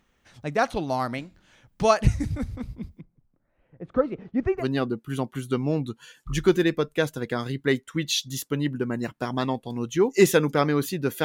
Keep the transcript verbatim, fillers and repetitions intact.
Like, that's alarming. But it's crazy. You think that... venir de plus en plus de monde du côté des podcasts avec un replay Twitch disponible de manière permanente en audio. Et ça nous permet aussi de faire